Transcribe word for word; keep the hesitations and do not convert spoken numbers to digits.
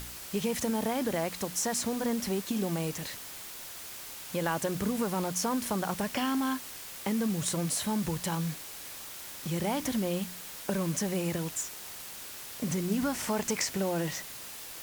Je geeft hem een rijbereik tot zeshonderdtwee kilometer. Je laat hem proeven van het zand van de Atacama en de moessons van Bhutan. Je rijdt ermee rond de wereld. De nieuwe Ford Explorer.